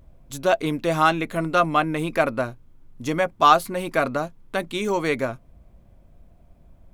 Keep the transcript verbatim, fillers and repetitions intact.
ਅੱਜ ਦਾ ਇਮਤਿਹਾਨ ਲਿਖਣ ਦਾ ਮਨ ਨਹੀਂ ਕਰਦਾ। ਜੇ ਮੈਂ ਪਾਸ ਨਹੀਂ ਕਰਦਾ ਤਾਂ ਕੀ ਹੋਵੇਗਾ?